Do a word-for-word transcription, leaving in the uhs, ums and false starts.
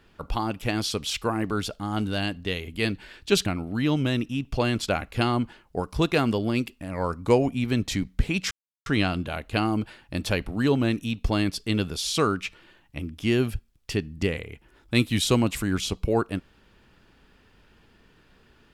our podcast subscribers on that day. Again, just go on real men eat plants dot com or click on the link or go even to patreon dot com and type Real Men Eat Plants into the search and give today. Thank you so much for your support. And